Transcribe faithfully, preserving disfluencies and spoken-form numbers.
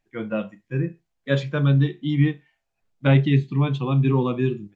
gönderdikleri. Gerçekten ben de iyi bir belki enstrüman çalan biri olabilirdim.